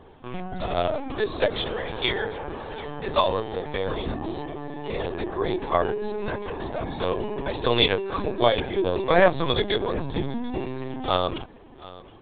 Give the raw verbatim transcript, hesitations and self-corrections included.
Uh, this section right here is all of the variants and the great cards and that kind of stuff. So I still need a, quite a few of those, but I have some of the good ones too. Um,